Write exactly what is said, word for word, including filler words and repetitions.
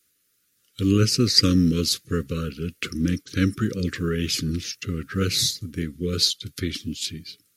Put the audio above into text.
A lesser sum was provided to make temporary alterations to address the worst deficiencies.